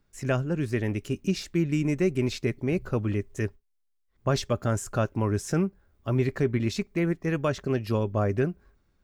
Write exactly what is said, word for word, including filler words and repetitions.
silahlar üzerindeki işbirliğini de genişletmeyi kabul etti. Başbakan Scott Morrison, Amerika Birleşik Devletleri Başkanı Joe Biden